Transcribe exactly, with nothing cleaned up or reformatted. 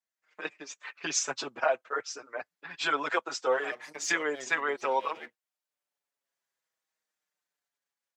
he's, he's such a bad person, man. You should look up the story and see what, see what he told him.